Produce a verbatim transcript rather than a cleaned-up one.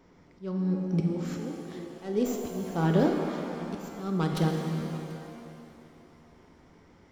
Yong Liu-Fu, Alice Pennefather, and Ismail Marjan.